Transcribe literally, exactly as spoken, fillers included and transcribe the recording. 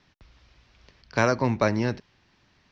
Cada compañía